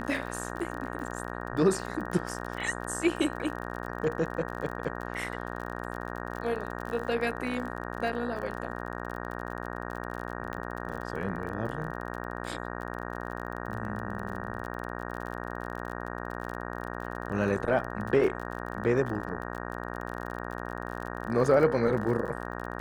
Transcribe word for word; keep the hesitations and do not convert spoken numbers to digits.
doscientos. Sí. Bueno, te toca a ti darle la vuelta. No sé, voy a darle. Con la letra B. B de burro. No se vale poner burro.